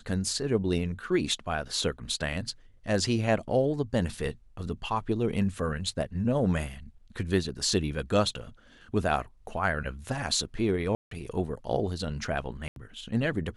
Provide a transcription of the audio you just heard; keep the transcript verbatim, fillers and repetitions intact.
considerably increased by the circumstance, as he had all the benefit of the popular inference that no man could visit the city of Augusta without acquiring a vast superiority over all his untraveled neighbors in every department.